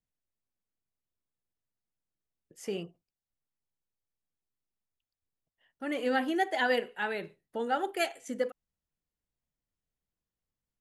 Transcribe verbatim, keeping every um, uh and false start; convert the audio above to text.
Sí. Bueno, imagínate, a ver, a ver, pongamos que si te